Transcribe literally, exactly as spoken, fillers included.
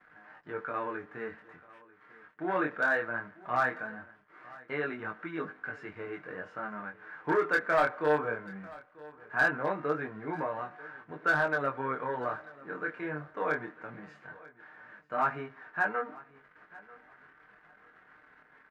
joka oli tehty. Puolipäivän aikana Elia pilkkasi heitä ja sanoi, huutakaa kovemmin. Hän on tosin Jumala, mutta hänellä voi olla jotakin toimittamista. Tahi hän on